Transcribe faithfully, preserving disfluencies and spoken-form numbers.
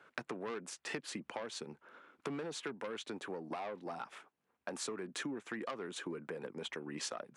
At the words tipsy parson, the minister burst into a loud laugh, and so did two or three others who had been at Mister Reeside's.